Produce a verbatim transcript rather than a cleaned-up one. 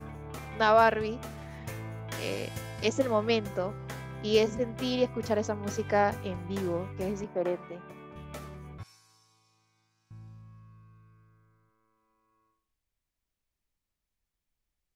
una Barbie, eh, es el momento y es sentir y escuchar esa música en vivo, que es diferente.